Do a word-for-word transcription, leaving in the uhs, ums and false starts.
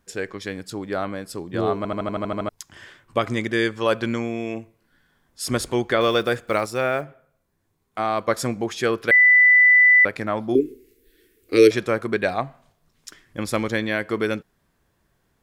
co, jako, že něco uděláme, co uděláme. No. Pak někdy v lednu jsme spolu kalili tady v Praze a pak jsem upouštěl track taky na albu, takže to jakoby dá. Jen samozřejmě jakoby ten